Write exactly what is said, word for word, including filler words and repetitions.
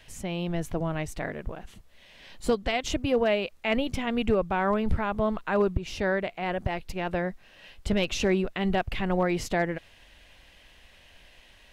same as the one I started with. So that should be a way, anytime you do a borrowing problem, I would be sure to add it back together to make sure you end up kind of where you started.